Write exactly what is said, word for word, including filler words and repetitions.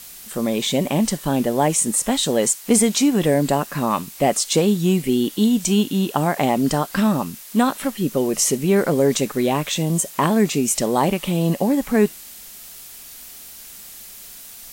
information and to find a licensed specialist, visit Juvederm dot com. That's J U V E D E R M dot com. Not for people with severe allergic reactions, allergies to lidocaine, or the protein